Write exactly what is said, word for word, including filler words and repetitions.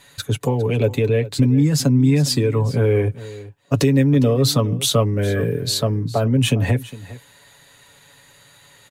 sprog eller dialekt, men mere sådan mere, siger du. Øh, og det er nemlig noget, som, som, øh, som Bayern München